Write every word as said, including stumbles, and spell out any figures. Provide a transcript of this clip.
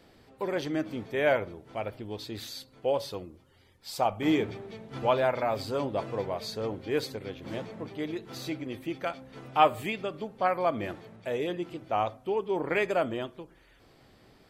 O regimento interno, para que vocês possam saber qual é a razão da aprovação deste regimento, porque ele significa a vida do parlamento. É ele que dá todo o regramento